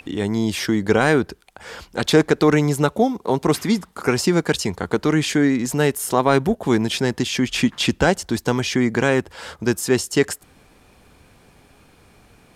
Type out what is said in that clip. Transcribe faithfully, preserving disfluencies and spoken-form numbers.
и они еще играют. А человек, который не знаком, он просто видит красивая картинка, а который еще и знает слова и буквы, начинает еще ч- читать, то есть там еще играет вот эта связь текст.